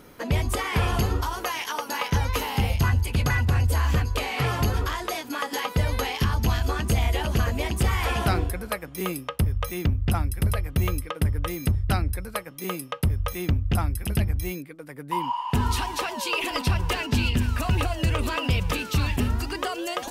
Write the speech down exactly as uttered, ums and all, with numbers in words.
I'm your day. Alright, alright, okay. 빵뜨기 빵빵 다 함께. I live my life the way I want. 멋대로 하면 돼. 땅 그르다가딩 그팀 땅 그르다가딩 그르다가딩 땅 그르다가딩 그팀 땅 그르다가딩 그르다가딩 천천지 하는 천당지 검현으로 확 내 빗줄 끝끝없는